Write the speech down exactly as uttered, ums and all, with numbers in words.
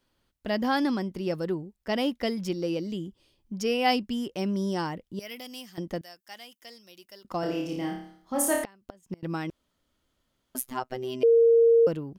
ಪ್ರಧಾನಮಂತ್ರಿಯವರು ಕರೈಕಲ್ ಜಿಲ್ಲೆಯಲ್ಲಿ ಜೆಐಪಿಎಂಇಆರ್ ಎರಡನೇ ಹಂತದ ಕರೈಕಲ್ ಮೆಡಿಕಲ್ ಕಾಲೇಜಿನ ಹೊಸ ಕ್ಯಾಂಪಸ್ ನಿರ್ಮಾಣ, ಶಂಕುಸ್ಥಾಪನೆ ನೆರವೇರಿಸುವರು.